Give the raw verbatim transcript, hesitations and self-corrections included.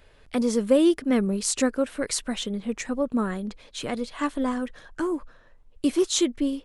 And as a vague memory struggled for expression in her troubled mind, she added half aloud, "Oh, if it should be—"